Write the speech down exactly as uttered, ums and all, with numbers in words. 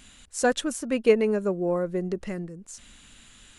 Such was the beginning of the War of Independence.